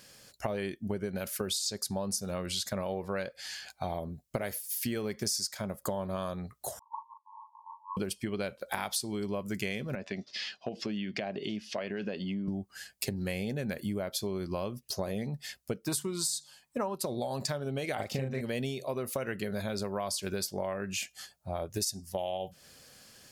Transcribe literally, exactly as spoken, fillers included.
probably within that first six months, and I was just kind of over it. Um, but I feel like this has kind of gone on. There's people that absolutely love the game, and I think hopefully you got a fighter that you can main and that you absolutely love playing. But this was, you know, it's a long time in the making. I can't think of any other fighter game that has a roster this large, uh, this involved.